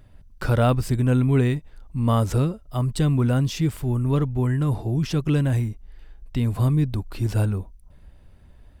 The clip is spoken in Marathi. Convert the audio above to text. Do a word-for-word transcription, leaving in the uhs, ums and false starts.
खराब सिग्नलमुळे माझं आमच्या मुलांशी फोनवर बोलणं होऊ शकलं नाही तेव्हा मी दुःखी झालो.